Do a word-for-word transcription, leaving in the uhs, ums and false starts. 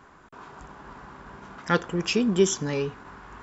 отключить дисней